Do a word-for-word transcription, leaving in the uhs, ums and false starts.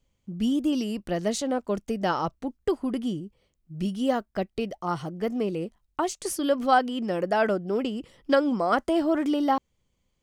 ಬೀದಿಲಿ ಪ್ರದರ್ಶನ ಕೊಡ್ತಿದ್ದ ಆ ಪುಟ್ಟ ಹುಡ್ಗಿ ಬಿಗಿಯಾಗ್ ಕಟ್ಟಿದ್ ಆ ಹಗ್ಗದ್ಮೇಲೆ ಅಷ್ಟ್ ಸುಲಭ್ವಾಗಿ ನಡ್ದಾಡೋದ್ ನೋಡಿ ನಂಗ್ ಮಾತೇ ಹೊರಡ್ಲಿಲ್ಲ.